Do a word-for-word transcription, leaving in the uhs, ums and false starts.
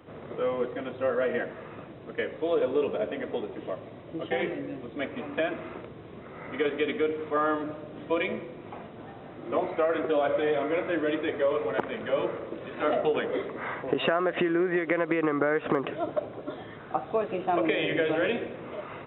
So it's going to start right here. Okay, pull it a little bit. I think I pulled it too far. Okay, let's make these tense. You guys get a good firm footing. Don't start until I say, I'm going to say ready, set, go, and when I say go, you start pulling. Hisham, if you lose, you're going to be an embarrassment. Of course, Hisham. Okay, you guys ready?